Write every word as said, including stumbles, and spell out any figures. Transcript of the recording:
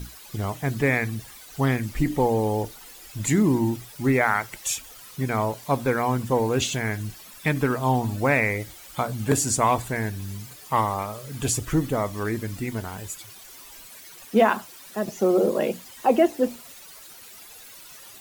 you know, and then when people do react, you know, of their own volition in their own way, uh, this is often uh, disapproved of or even demonized. Yeah, absolutely. I guess the